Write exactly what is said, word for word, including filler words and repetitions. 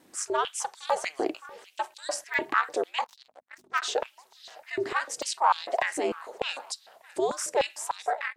Not surprisingly, the first threat actor met with Russia, whom Kurtz described as a, quote, full-scope cyber